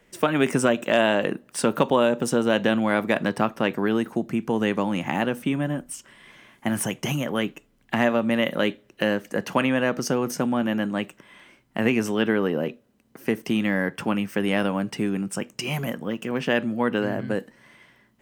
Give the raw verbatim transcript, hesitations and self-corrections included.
It's funny because, like, uh, so a couple of episodes I've done where I've gotten to talk to, like, really cool people. They've only had a few minutes. And it's like, dang it, like, I have a minute, like, a, a twenty-minute episode with someone, and then, like, I think it's literally, like, fifteen or twenty for the other one, too. And it's like, damn it, like, I wish I had more to that. Mm-hmm. But